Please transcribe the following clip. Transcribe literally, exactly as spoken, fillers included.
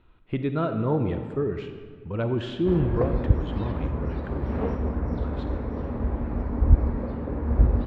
He did not know me at first, but I was soon brought to his mind when I told him last night.